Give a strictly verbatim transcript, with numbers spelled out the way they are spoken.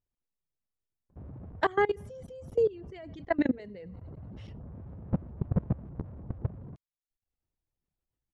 Ay, sí, sí, sí, o sea, aquí también venden.